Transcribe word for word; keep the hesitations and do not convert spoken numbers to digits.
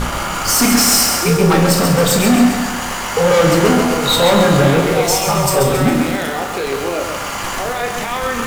six into minus one percent overall zero, solve and value x comes out.